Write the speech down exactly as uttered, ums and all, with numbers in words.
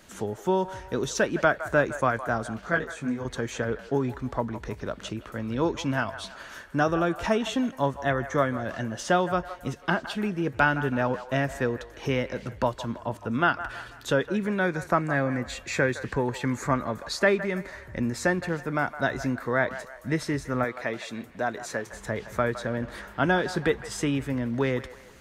four four. It will set you back thirty-five thousand credits from the auto show, or you can probably pick it up cheaper in the auction house. Now, the location of Aerodromo and La Selva is actually the abandoned airfield here at the bottom of the map. So even though the thumbnail image shows the Porsche in front of a stadium in the centre of the map, that is incorrect. This is the location that it says to take the photo in. I know it's a bit deceiving and weird,